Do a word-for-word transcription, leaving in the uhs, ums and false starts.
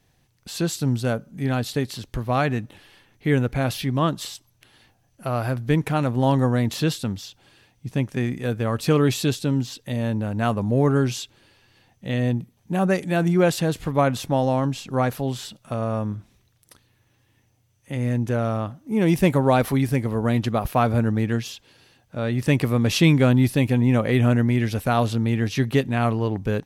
systems that the United States has provided here in the past few months uh, have been kind of longer range systems. You think the uh, the artillery systems and uh, now the mortars, and now they now the U S has provided small arms rifles. Um, and uh, you know, you think a rifle, you think of a range about five hundred meters. Uh, you think of a machine gun, you think in you know eight hundred meters, a thousand meters. You're getting out a little bit.